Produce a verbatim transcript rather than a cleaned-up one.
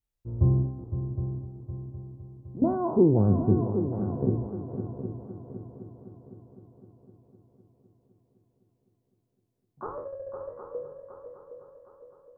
Who wants it?